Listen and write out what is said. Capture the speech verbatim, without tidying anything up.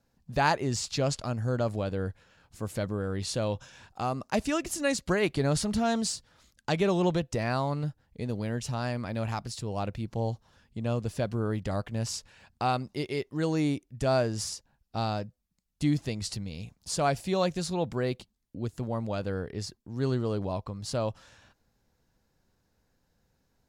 That is just unheard of weather for February. So um, I feel like it's a nice break. You know, sometimes I get a little bit down in the wintertime. I know it happens to a lot of people, you know, the February darkness. Um, it, it really does uh, do things to me. So I feel like this little break with the warm weather is really, really welcome. So